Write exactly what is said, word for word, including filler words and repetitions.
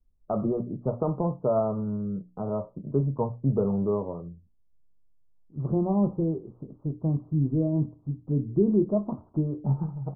Ah, ben, y a- certains pensent à. hum, Alors, toi, tu penses qui, Ballon d'Or? euh Vraiment, c'est c'est- c'est un sujet un petit peu délicat parce que